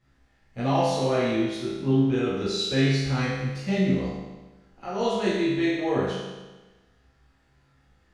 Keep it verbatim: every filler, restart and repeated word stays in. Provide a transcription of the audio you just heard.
And also I used a little bit of the space-time continuum. Now those may be big words,